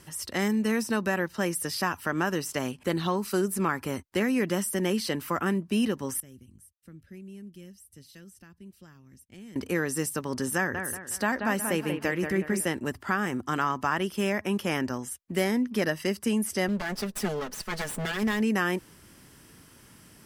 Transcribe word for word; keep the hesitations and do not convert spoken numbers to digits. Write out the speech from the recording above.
And there's no better place to shop for Mother's Day than Whole Foods Market. They're your destination for unbeatable savings. From premium gifts to show-stopping flowers and irresistible desserts. Start, Start by, by saving thirty-three percent with Prime on all body care and candles. Then get a fifteen-stem bunch of tulips for just nine ninety-nine.